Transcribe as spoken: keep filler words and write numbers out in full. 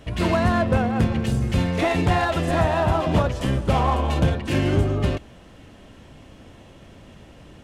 The weather can never tell what you're gonna do.